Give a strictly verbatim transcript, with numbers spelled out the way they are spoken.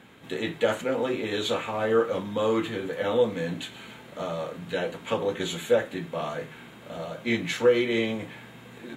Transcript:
It definitely is a higher emotive element uh, that the public is affected by. Uh, in trading,